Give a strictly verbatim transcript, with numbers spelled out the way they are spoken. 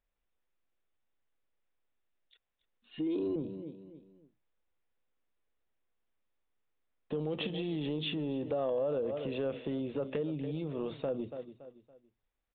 Sim, tem um monte de gente da hora que já fez até livro, sabe?